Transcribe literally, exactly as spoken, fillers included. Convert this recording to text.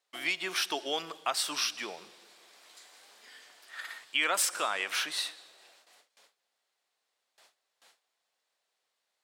увидев, что он осужден, и раскаявшись,